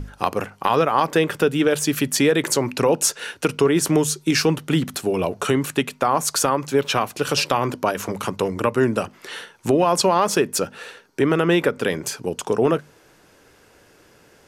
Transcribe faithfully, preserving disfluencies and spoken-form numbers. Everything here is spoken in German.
Aber aller angedenkten Diversifizierung zum Trotz, der Tourismus ist und bleibt wohl auch künftig das gesamtwirtschaftliche Standbein vom Kanton Graubünden. Wo also ansetzen? Bei einem Megatrend, wo die Corona